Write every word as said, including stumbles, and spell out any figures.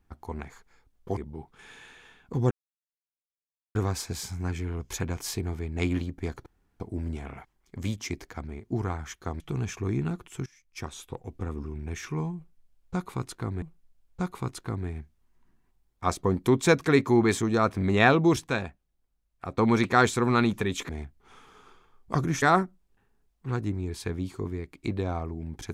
na konech pohybu. Oba dva se snažil předat synovi nejlíp, jak to uměl. Výčitkami, urážkami, to nešlo jinak, což často opravdu nešlo, tak fackami, tak fackami. Aspoň tucet kliků bys udělat měl, Buřte. A tomu říkáš srovnaný tričky. A když já? Vladimír se výchově k ideálům před